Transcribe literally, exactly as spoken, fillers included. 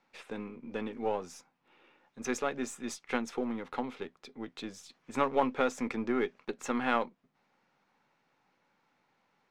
than than it was. And so it's like this this transforming of conflict, which is, it's not one person can do it, but somehow